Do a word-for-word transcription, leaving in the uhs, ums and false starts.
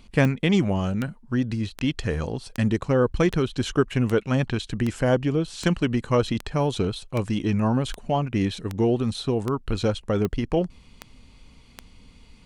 Can anyone read these details and declare Plato's description of Atlantis to be fabulous simply because he tells us of the enormous quantities of gold and silver possessed by the people?